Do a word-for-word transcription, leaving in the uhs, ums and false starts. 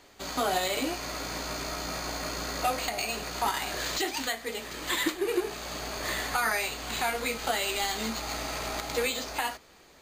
Play. Okay, fine. Just as I predicted. Alright, how do we play again? Do we just pass?